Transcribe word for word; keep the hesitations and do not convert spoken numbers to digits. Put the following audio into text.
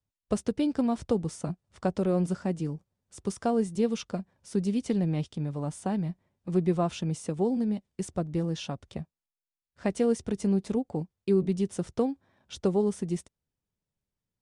По ступенькам автобуса, в который он заходил, спускалась девушка с удивительно мягкими волосами, выбивавшимися волнами из-под белой шапки. Хотелось протянуть руку и убедиться в том, что волосы действительно